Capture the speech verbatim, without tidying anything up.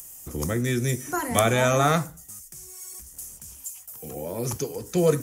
Fogom megnézni. Barella. Barella. Ó, az Tor